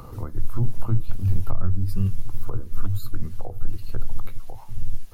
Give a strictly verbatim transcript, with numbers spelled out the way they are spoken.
Aber die Flutbrücke in den Talwiesen vor dem Fluss wegen Baufälligkeit abgebrochen.